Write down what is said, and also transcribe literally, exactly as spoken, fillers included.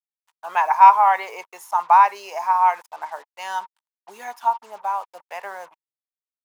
No matter how hard it, if it's somebody, how hard it's going to hurt them. We are talking about the better of you.